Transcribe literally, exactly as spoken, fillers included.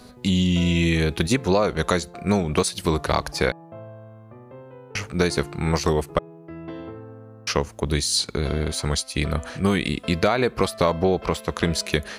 І тоді була якась, ну, досить велика акція. Десь я, можливо, впевнений, йшов кудись е, самостійно. Ну і, і далі просто або просто кримські